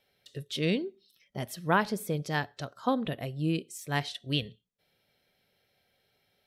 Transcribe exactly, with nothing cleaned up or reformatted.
of June. That's writerscentre.com.au slash win.